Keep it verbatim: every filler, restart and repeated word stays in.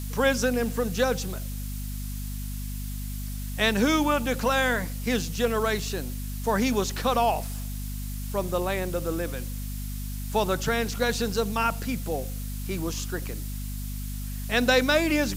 prison and from judgment. And who will declare his generation? For he was cut off from the land of the living. For the transgressions of my people he was stricken. And they made his